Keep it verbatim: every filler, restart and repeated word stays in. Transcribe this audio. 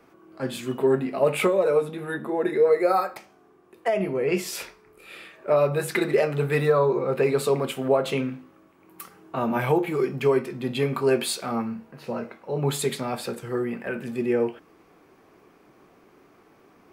I just recorded the outro and I wasn't even recording, oh my god. Anyways, uh, this is gonna be the end of the video. Uh, thank you so much for watching. Um, I hope you enjoyed the gym clips. Um, it's like almost six and a half, so I have to hurry and edit this video.